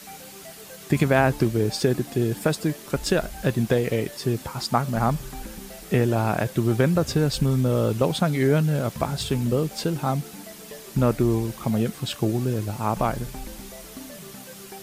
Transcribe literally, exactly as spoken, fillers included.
Det kan være, at du vil sætte det første kvarter af din dag af til bare snak med ham, eller at du vil vente dig til at smide noget lovsang i ørerne og bare synge med til ham, når du kommer hjem fra skole eller arbejde.